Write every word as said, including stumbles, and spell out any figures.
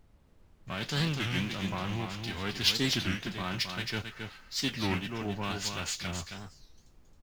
Weiterhin beginnt am Bahnhof die heute stillgelegte Bahnstrecke Szydłów–Lipowa–Ślawska.